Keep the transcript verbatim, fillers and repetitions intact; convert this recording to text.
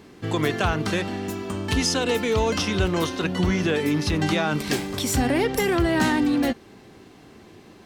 Come tante, chi sarebbe oggi la nostra guida e insegnante? Chi sarebbero le anime